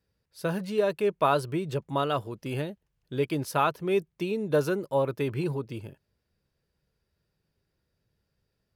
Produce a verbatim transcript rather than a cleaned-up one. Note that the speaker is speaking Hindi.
सहजिया के पास भी जपमाला होती हैं, लेकिन साथ में तीन डज़न औरतें भी होती हैं।